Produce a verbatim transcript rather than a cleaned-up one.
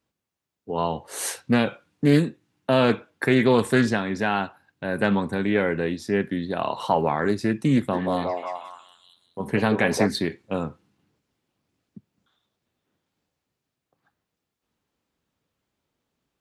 哇哦，那您呃可以跟我分享一下呃在蒙特利尔的一些比较好玩儿的一些地方吗？我非常感兴趣。嗯。